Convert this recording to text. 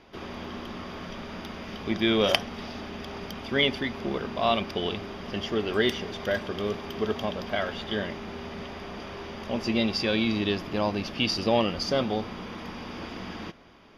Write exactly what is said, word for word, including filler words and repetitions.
We do a three and three quarter bottom pulley to ensure the ratio is correct for both water pump and power steering. Once again, you see how easy it is to get all these pieces on and assembled.